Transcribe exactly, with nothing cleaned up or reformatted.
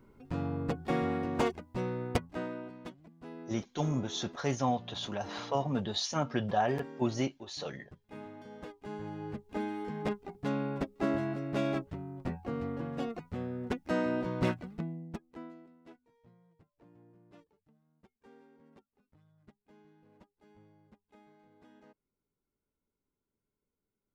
Les tombes se présentent sous la forme de simples dalles posées au sol.